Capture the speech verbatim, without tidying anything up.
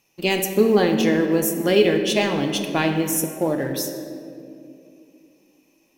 against Boulanger was later challenged by his supporters.